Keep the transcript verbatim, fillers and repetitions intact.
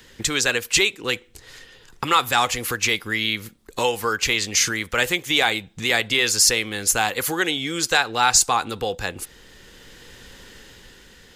too is that if Jake, like, I'm not vouching for Jake Reeve over Chazen Shreve, but I think the the idea is the same, is that if we're going to use that last spot in the bullpen,